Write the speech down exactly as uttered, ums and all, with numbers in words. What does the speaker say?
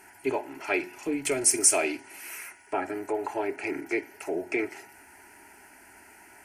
呢個唔係虛張聲勢。拜登公開抨擊普京。